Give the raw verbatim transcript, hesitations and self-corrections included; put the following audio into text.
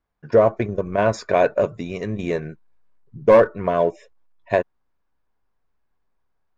dropping the mascot of the Indian, Dartmouth, has